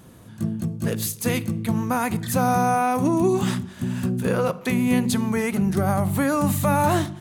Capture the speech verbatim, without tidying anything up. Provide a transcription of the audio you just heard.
Lipstick on my guitar, ooh. Fill up the engine, we can drive real far.